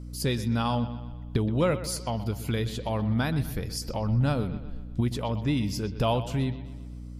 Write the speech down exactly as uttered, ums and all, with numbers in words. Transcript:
says, "Now the works of the flesh are manifest, are known, which are these: adultery,